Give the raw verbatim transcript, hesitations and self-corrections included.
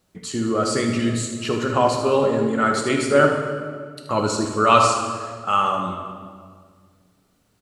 to uh, Saint Jude's Children's Hospital in the United States there. Obviously for us, um,